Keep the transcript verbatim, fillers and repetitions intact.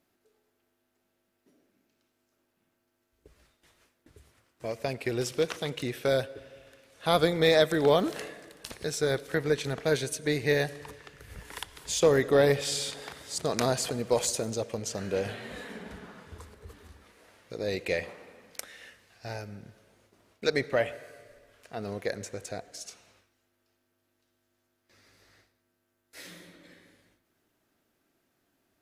Well, thank you, Elizabeth. Thank you for having me, everyone. It's a privilege and a pleasure to be here. Sorry, Grace. It's not nice when your boss turns up on Sunday. But there you go. Um, let me pray, and then we'll get into the text.